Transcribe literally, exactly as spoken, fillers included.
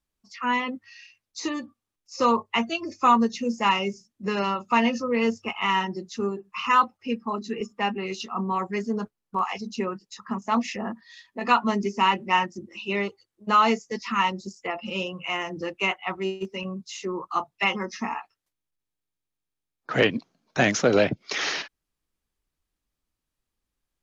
time to so I think from the two sides, the financial risk and to help people to establish a more reasonable attitude to consumption, the government decided that here now is the time to step in and get everything to a better track. Great, thanks, Lei Lei.